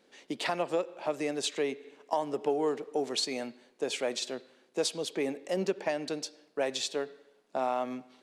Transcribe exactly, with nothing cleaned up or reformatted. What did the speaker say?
You cannot have the industry on the board overseeing this register. This must be an independent register. Um,